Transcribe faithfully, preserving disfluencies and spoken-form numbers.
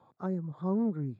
I am hungry.